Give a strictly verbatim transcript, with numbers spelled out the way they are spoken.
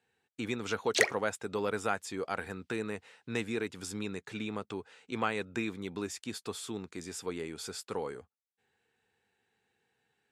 І він вже хоче провести доларизацію Аргентини, не вірить в зміни клімату і має дивні близькі стосунки зі своєю сестрою.